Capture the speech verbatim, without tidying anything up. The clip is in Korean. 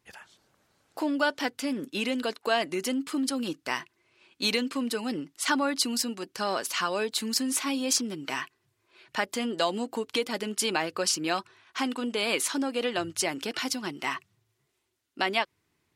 콩과 팥은 이른 것과 늦은 품종이 있다. 이른 품종은 삼월 중순부터 사월 중순 사이에 심는다. 밭은 너무 곱게 다듬지 말 것이며 한 군데에 서너 개를 넘지 않게 파종한다. 만약